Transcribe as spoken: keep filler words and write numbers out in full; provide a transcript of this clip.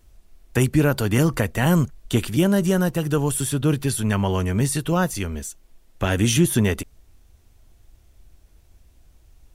Taip yra todėl, kad ten kiekvieną dieną tekdavo susidurti su nemaloniomis situacijomis. Pavyzdžiui, su netik...